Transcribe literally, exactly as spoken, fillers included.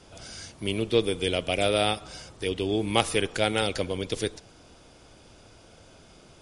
Minutos desde la parada de autobús más cercana al campamento festival.